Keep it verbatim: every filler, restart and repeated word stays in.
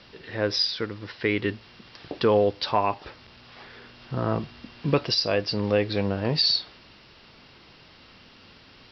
it has sort of a faded, dull top, uh, but the sides and legs are nice.